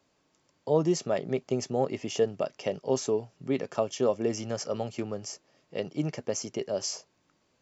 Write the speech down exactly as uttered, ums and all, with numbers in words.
all this might make things more efficient but can also breed A culture of laziness among humans and incapacitate us